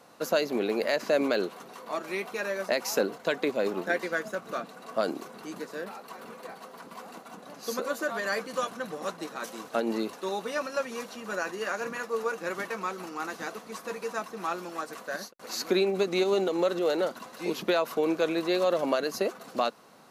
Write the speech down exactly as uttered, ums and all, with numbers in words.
Size मिलेंगे S M L और rate क्या रहेगा? XL thirty five rupees thirty five सबका। हाँ जी ठीक है सर। तो मतलब सर वैरायटी तो आपने बहुत दिखा दी। हाँ जी। तो भैया मतलब ये चीज़ बता दीजिए, अगर मेरा कोई बार घर बैठे माल मंगवाना चाहे तो किस तरीके से आपसे माल मंगवा सकता है? स्क्रीन पे दिए हुए नंबर जो है ना उस पर आप फ़ोन कर लीजिएगा और हमारे से बात